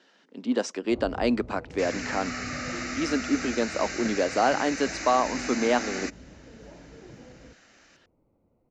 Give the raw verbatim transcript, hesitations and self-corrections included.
in die das Gerät dann eingepackt werden kann. Die sind übrigens auch universal einsetzbar und für mehrere